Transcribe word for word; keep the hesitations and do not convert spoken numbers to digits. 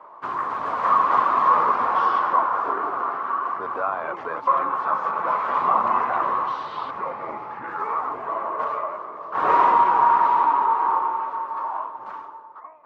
The Dire best do something about the monkey house.